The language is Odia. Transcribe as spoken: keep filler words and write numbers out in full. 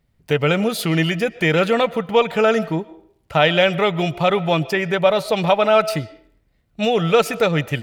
ଯେତେବେଳେ ମୁଁ ଶୁଣିଲି ଯେ ତେର ଜଣ ଫୁଟବଲ ଖେଳାଳିଙ୍କୁ ଥାଇଲାଣ୍ଡର ଗୁମ୍ଫାରୁ ବଞ୍ଚେଇ ଦେବାର ସମ୍ଭାବନା ଅଛି, ମୁଁ ଉଲ୍ଲସିତ ହୋଇଥିଲି।